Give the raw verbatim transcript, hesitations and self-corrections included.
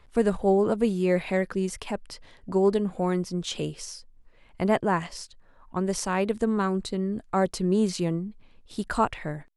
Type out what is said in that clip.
For the whole of a year Heracles kept golden horns in chase, and at last, on the side of the mountain Artemision, he caught her,